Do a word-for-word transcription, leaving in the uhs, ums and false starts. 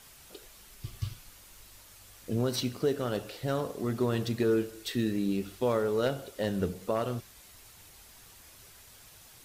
And once you click on account, we're going to go to the far left and the bottom